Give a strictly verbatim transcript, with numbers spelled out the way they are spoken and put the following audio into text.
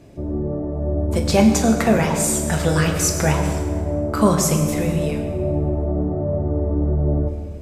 The gentle caress of life's breath coursing through you.